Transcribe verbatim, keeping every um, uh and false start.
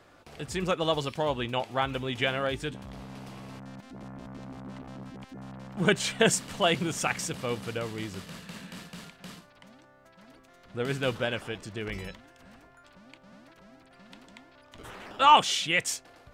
It seems like the levels are probably not randomly generated. We're just playing the saxophone for no reason. There is no benefit to doing it. Oh, shit!